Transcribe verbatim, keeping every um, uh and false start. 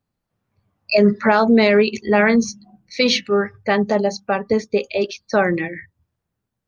En Proud Mary, Laurence Fishburne canta las partes de Ike Turner.